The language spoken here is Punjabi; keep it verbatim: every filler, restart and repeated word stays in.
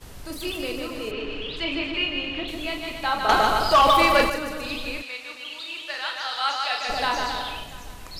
ਤੁਸੀਂ ਮੈਨੂੰ ਮੇਰੇ ਚਹੇਤੇ ਲੇਖਕ ਦੀਆਂ ਕਿਤਾਬਾਂ ਤੋਹਫੇ ਵਜੋਂ ਦੇ ਕੇ ਮੈਨੂੰ ਪੂਰੀ ਤਰ੍ਹਾਂ ਅਵਾਕ ਕਰ ਦਿੱਤਾ।